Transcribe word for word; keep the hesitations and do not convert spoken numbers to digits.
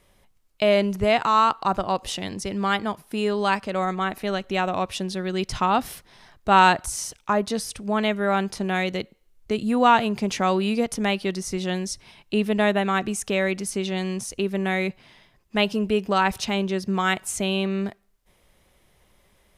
And there are other options. It might not feel like it, or it might feel like the other options are really tough, but I just want everyone to know that that you are in control. You get to make your decisions, even though they might be scary decisions, even though making big life changes might seem